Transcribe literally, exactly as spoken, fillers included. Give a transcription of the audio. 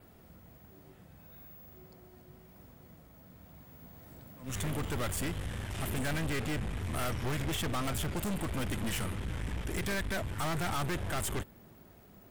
অনুষ্ঠান করতে পারছি। আপনি জানেন যে এটি বহির্বিশ্বে বাংলাদেশের প্রথম কূটনৈতিক মিশন, তো এটার একটা আলাদা আবেগ কাজ করছে।